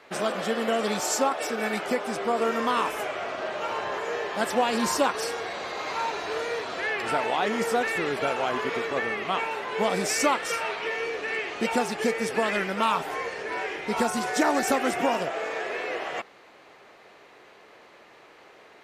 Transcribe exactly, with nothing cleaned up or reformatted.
He's letting Jimmy know that he sucks, and then he kicked his brother in the mouth. That's why he sucks. Is that why he sucks, or is that why he kicked his brother in the mouth? Well, he sucks because he kicked his brother in the mouth. Because he's jealous of his brother.